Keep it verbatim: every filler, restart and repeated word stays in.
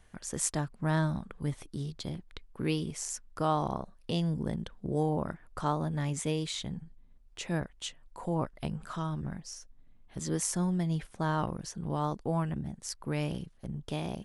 They stuck round with Egypt, Greece, Gaul, England, war, colonization, church, court, and commerce, as with so many flowers and wild ornaments grave and gay.